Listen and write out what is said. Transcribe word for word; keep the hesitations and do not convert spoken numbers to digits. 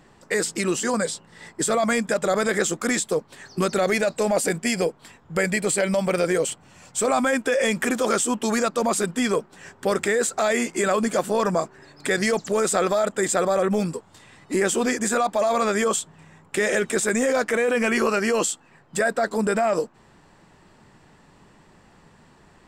es ilusiones, y solamente a través de Jesucristo nuestra vida toma sentido. Bendito sea el nombre de Dios. Solamente en Cristo Jesús tu vida toma sentido, porque es ahí y la única forma que Dios puede salvarte y salvar al mundo. Y Jesús dice la palabra de Dios que el que se niega a creer en el Hijo de Dios ya está condenado.